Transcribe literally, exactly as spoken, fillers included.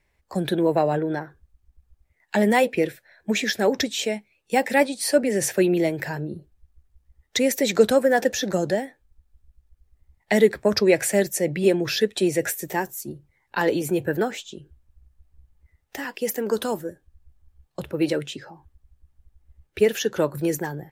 kontynuowała Luna. Ale najpierw musisz nauczyć się, jak radzić sobie ze swoimi lękami. Czy jesteś gotowy na tę przygodę? Eryk poczuł, jak serce bije mu szybciej z ekscytacji, ale i z niepewności. Tak, jestem gotowy, odpowiedział cicho. Pierwszy krok w nieznane.